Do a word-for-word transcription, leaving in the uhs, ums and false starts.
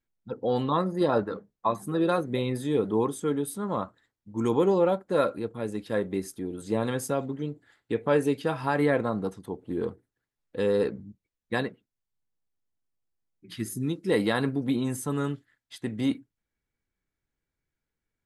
Ondan ziyade aslında biraz benziyor. Doğru söylüyorsun ama global olarak da yapay zekayı besliyoruz. Yani mesela bugün yapay zeka her yerden data topluyor. Ee, yani kesinlikle, yani bu bir insanın işte bir